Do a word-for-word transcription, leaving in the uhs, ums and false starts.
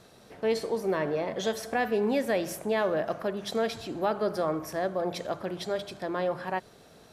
To jest uznanie, że w sprawie nie zaistniały okoliczności łagodzące bądź okoliczności te mają charakter